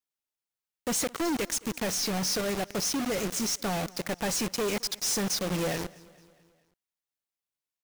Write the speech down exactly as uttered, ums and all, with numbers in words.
La seconde explication serait la possible existence de capacités extrasensorielles.